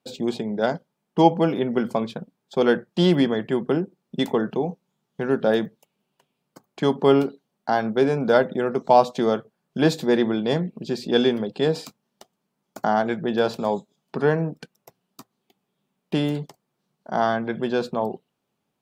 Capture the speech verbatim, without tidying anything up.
using the tuple inbuilt function. So let T be my tuple equal to, you need to type tuple, and within that you need to pass your list variable name, which is L in my case, and let me just now print T, and let me just now